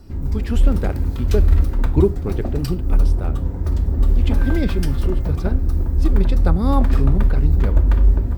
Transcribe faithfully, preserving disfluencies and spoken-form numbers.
بہٕ چھُس نہٕ درحقیقت گروپ پروجیکٹن ہُند پرستار۔ یہ چھ ہمیشہ محسوس گژھان ز مےٚ چھےٚ تمام کٲم کرٕنۍ پیوان۔